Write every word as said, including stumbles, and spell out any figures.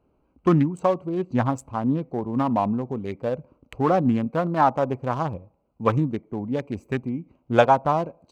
तो new south Wales जहां स्थानीय कोरोना मामलों को लेकर थोड़ा नियंत्रण में आता दिख रहा है, वहीं विक्टोरिया की स्थिति लगातार